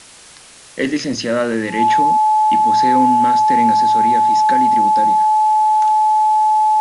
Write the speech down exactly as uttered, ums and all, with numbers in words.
Es licenciada de Derecho y posee un máster en Asesoría Fiscal y Tributaria.